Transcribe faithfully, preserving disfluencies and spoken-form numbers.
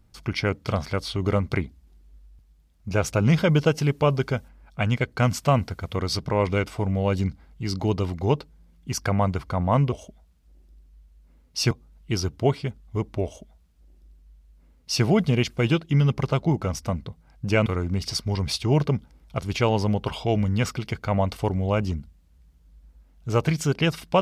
включают трансляцию Гран-при. Для остальных обитателей паддока они как константа, которая сопровождает Формулу один из года в год, из команды в команду, из эпохи в эпоху. Сегодня речь пойдет именно про такую константу, Диану, которая вместе с мужем Стюартом отвечала за моторхоумы нескольких команд Формулы один. За тридцать лет в паддоке